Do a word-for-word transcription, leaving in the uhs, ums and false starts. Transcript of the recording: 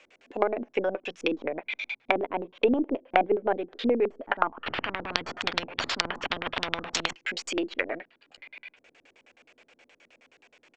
for filler procedure, and I think everybody cares about how much it costs on a procedure.